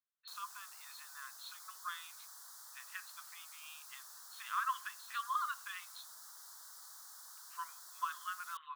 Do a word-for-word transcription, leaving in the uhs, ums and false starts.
something is in that signal range that hits the P V. And see, I don't think, see, a lot of things from my limited